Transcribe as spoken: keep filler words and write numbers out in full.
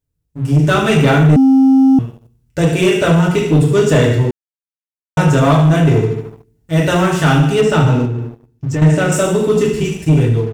गीता में ध्यान दे त केर तव्हां के कुछ कुछ चए थो तव्हां जवाब न ॾियो ऐं तव्हां शांतीअ सां हलो जंहिंसां सभु कुछ ठीक थी वेंदो।